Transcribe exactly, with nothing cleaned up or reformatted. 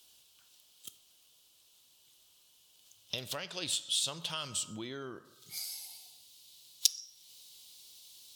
And frankly, sometimes we're